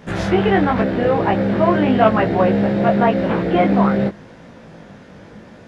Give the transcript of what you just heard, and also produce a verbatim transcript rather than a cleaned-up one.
Speaking of number two, I totally love my boyfriend, but like the skid mark.